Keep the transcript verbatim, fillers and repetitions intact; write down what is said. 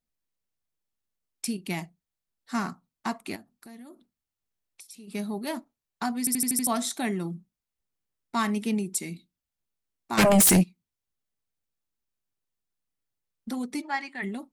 ठीक है। हाँ, अब क्या करो? ठीक है, हो गया। अब इसे वॉश कर लो पानी के नीचे, पानी से। दो तीन बारी कर लो।